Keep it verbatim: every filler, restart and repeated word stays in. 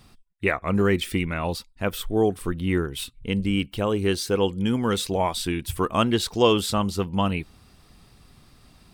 Yeah, underage females have swirled for years. Indeed, Kelly has settled numerous lawsuits for undisclosed sums of money.